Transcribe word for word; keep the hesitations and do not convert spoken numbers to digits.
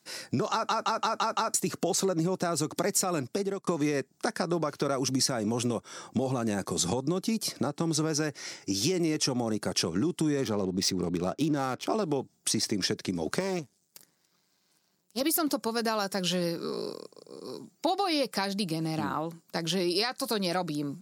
No a, a, a, a, a z tých posledných otázok predsa len päť rokov je taká doba, ktorá už by sa aj možno mohla nejako zhodnotiť na tom zväze. Je niečo, Monika, čo ľutuješ, alebo by si urobila ináč, alebo si s tým všetkým OK? Ja by som to povedala tak, že po boji je každý generál, takže ja toto nerobím.